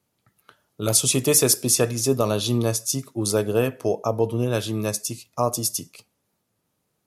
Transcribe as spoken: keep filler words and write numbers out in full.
La société s'est spécialisée dans la gymnastique au Zagreb pour abandonner la gymnastique artistique.